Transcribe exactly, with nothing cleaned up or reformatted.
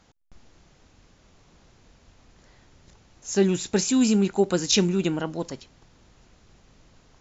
салют спроси у землекопа зачем людям работать